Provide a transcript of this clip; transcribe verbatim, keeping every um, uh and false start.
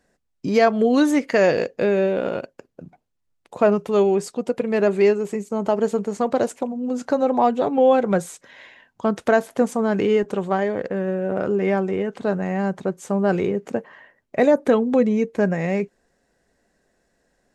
E a música, ãh, quando tu escuta a primeira vez, assim, se tu não tá prestando atenção, parece que é uma música normal de amor, mas quando tu presta atenção na letra, vai, ãh, ler a letra, né, a tradução da letra, ela é tão bonita, né?